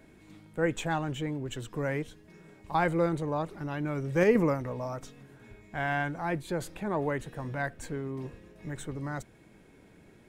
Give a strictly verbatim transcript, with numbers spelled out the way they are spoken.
Very challenging, which is great. I've learned a lot, and I know they've learned a lot, and I just cannot wait to come back to Mixed with the Masters.